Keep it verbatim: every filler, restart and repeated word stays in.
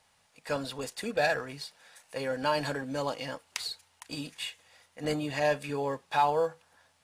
It comes with two batteries. They are nine hundred milliamps each. And then you have your power